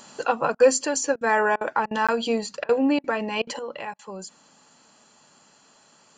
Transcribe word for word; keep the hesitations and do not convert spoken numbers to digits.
of Augusto Severo are now used only by NATO air forces.